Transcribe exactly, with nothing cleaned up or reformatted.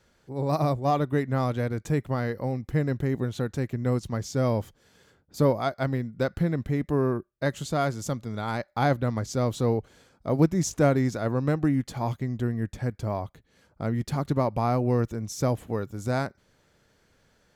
A lot, a lot of great knowledge. I had to take my own pen and paper and start taking notes myself. So, I, I mean, that pen and paper exercise is something that I, I have done myself. So, uh, with these studies, I remember you talking during your TED Talk. Uh, you talked about bioworth and self-worth. Is that